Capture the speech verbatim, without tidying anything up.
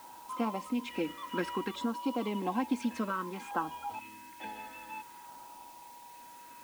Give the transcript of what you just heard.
Z té vesničky ve skutečnosti tedy mnohatisícová města.